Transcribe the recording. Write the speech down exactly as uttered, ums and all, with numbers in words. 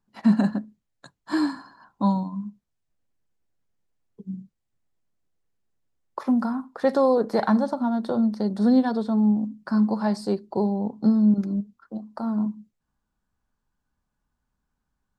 어. 음. 그런가? 그래도 이제 앉아서 가면 좀 이제 눈이라도 좀 감고 갈 수 있고 음 그러니까